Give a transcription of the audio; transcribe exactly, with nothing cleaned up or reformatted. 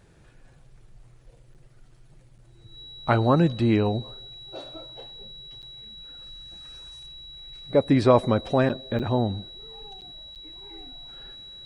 I want to deal. Got these off my plant at home.